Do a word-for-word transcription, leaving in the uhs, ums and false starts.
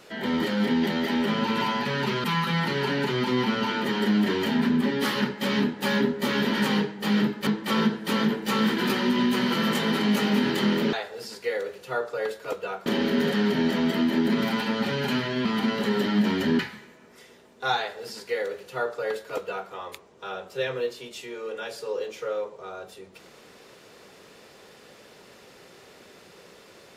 Hi, this is Garrett with Guitar Players Club dot com. Hi, this is Garrett with Guitar Players Club dot com. Uh, today I'm going to teach you a nice little intro uh, to